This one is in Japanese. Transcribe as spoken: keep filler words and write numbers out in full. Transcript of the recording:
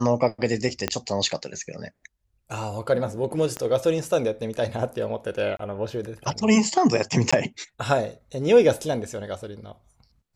のおかげでできてちょっと楽しかったですけどね。ああ、わかります。僕もちょっとガソリンスタンドやってみたいなって思ってて、あの、募集出てたガんで。ソリンスタンドやってみたい。はい。え匂いが好きなんですよね、ガソリンの。